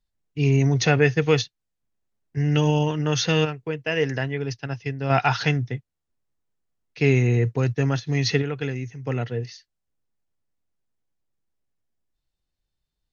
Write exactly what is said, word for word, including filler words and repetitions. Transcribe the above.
y muchas veces pues no, no se dan cuenta del daño que le están haciendo a, a gente que puede tomarse muy en serio lo que le dicen por las redes.